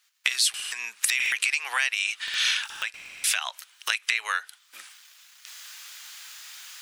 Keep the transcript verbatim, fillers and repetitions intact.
is when they were getting ready, like, felt like they were